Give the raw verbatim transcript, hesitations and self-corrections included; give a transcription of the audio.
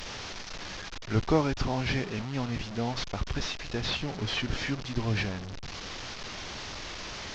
Le corps étranger est mis en évidence par précipitation au sulfure d'hydrogène.